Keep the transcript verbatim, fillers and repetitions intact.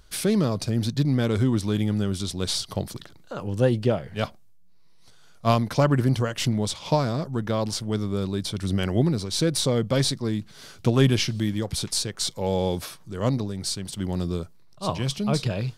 Female teams, it didn't matter who was leading them, there was just less conflict. Oh, well, there you go. Yeah. Um, collaborative interaction was higher regardless of whether the lead search was a man or woman, as I said. So basically, the leader should be the opposite sex of their underlings, seems to be one of the oh, suggestions. Okay.